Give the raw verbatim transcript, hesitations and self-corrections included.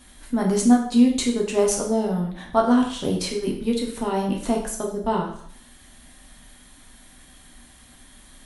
Movement is not due to the dress alone, but largely to the beautifying effects of the bath.